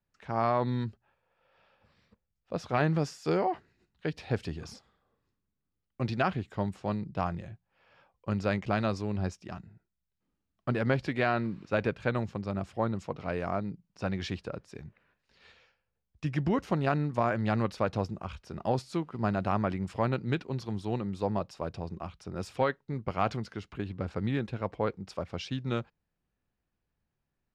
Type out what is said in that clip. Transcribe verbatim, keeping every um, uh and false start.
kam was rein, was ja, recht heftig ist. Und die Nachricht kommt von Daniel. Und sein kleiner Sohn heißt Jan. Und er möchte gern seit der Trennung von seiner Freundin vor drei Jahren seine Geschichte erzählen. Die Geburt von Jan war im Januar zweitausendachtzehn. Auszug meiner damaligen Freundin mit unserem Sohn im Sommer zweitausendachtzehn. Es folgten Beratungsgespräche bei Familientherapeuten, zwei verschiedene.